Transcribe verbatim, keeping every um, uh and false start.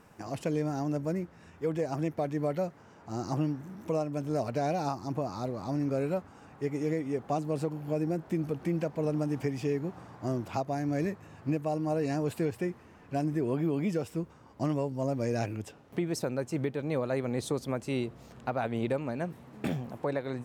अस्ट्रेलियामा आउँदा पनि एउटै आफ्नै पार्टीबाट आफ्नो प्रधानमन्त्रीलाई हटाएर आफू आउने गरेर एक एक पाँच वर्षको अवधिमा तिन तिनवटा प्रधानमन्त्री फेरिसकेको थाहा पाएँ मैले। नेपालमा र यहाँ उस्तै उस्तै राजनीति होगी होगी जस्तो अनुभव मलाई भइरहेको छ। प्रिभियस भन्दा चाहिँ बेटर नै होला भन्ने सोचमा चाहिँ अब हामी हिँडौँ होइन। पहिलाको